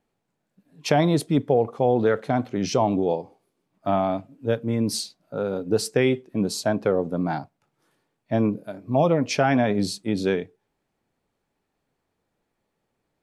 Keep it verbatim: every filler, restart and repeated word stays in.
Chinese people call their country Zhongguo. Uh, that means uh, the state in the center of the map. And uh, modern China is, is a